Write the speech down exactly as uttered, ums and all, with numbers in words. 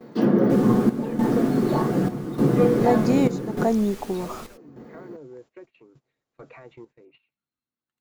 Надеюсь, на каникулах.